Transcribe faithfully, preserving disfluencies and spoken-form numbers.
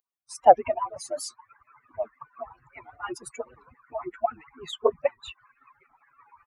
static analysis of uh, you know, ancestral point one eastward bench.